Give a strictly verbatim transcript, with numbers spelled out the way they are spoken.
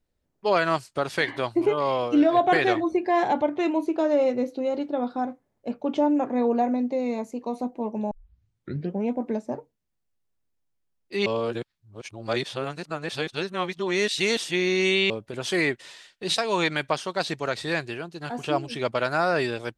Bueno, perfecto. Yo Y luego, aparte de espero. música, aparte de música de, de estudiar y trabajar, ¿escuchan regularmente así cosas por como, entre comillas, por placer? Y no me aviso, ¿dónde- dónde soy? No, sí, sí, sí. Pero sí, es algo que me pasó casi por accidente. Yo antes no escuchaba Así. música para nada y de repente